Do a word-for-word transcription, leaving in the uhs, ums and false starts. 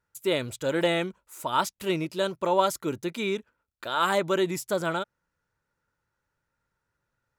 ते Amsterdam fast ट्रेनींतल्यान प्रवास करतकीर काय बरें दिसता जाणा.